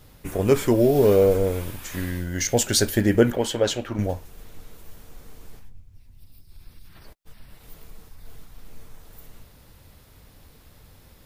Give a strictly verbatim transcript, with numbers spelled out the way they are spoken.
Pour neuf euros, euh, tu... je pense que ça te fait des bonnes consommations tout le mois.